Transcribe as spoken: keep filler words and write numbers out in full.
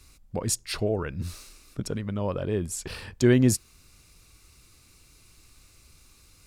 What is chorin? I don't even know what that is. Doing his